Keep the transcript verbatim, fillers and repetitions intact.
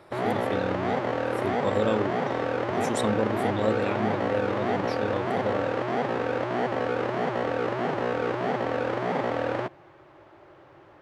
في في في القاهرة وخصوصًا برضه في النوادي العامة اللي هي النوادي المشهورة وكده.